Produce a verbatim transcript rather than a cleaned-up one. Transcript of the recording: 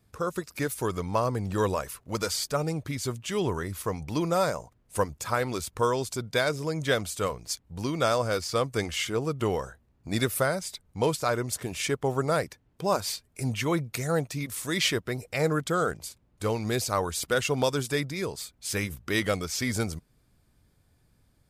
Perfect gift for the mom in your life with a stunning piece of jewelry from Blue Nile. From timeless pearls to dazzling gemstones, Blue Nile has something she'll adore. Need it fast? Most items can ship overnight. Plus, enjoy guaranteed free shipping and returns. Don't miss our special Mother's Day deals. Save big on the season's